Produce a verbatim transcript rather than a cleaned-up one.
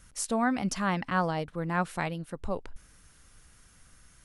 Storm and Time allied were now fighting for Pope.